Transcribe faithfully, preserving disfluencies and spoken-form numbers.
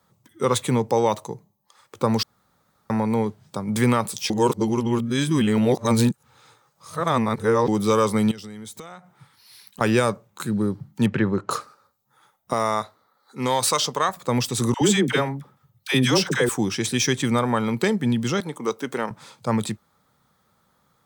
раскинул палатку, потому что ну, там двенадцать чугор или мог охрана будет за разные нежные места, а я как бы не привык. А, но Саша прав, потому что с Грузией прям ты идешь и кайфуешь. Если еще идти в нормальном темпе, не бежать никуда, ты прям там эти